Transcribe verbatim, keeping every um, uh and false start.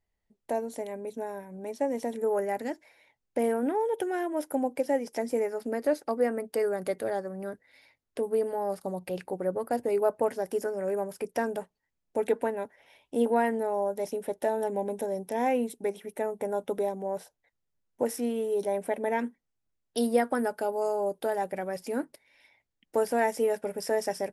sentados en la misma mesa, de esas luego largas, pero no, no tomábamos como que esa distancia de dos metros. Obviamente, durante toda la reunión tuvimos como que el cubrebocas, pero igual por ratitos nos lo íbamos quitando, porque bueno, igual nos desinfectaron al momento de entrar y verificaron que no tuviéramos, pues sí, la enfermera. Y ya cuando acabó toda la grabación, pues ahora sí los profesores se acercaron